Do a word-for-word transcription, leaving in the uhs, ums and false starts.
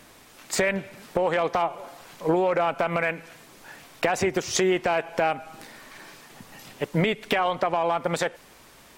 Sen pohjalta luodaan tämmöinen käsitys siitä, että, että mitkä on tavallaan tämmöiset